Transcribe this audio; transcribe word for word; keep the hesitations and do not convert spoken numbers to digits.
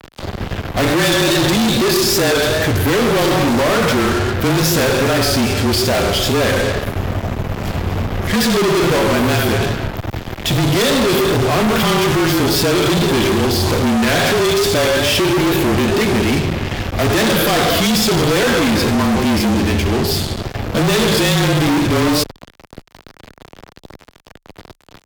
I grant that indeed this set could very well be larger than the set that I seek to establish today. Here's a little bit about my method. To begin with an uncontroversial set of individuals that we naturally expect should be afforded dignity, identify key similarities among these individuals, and then examine those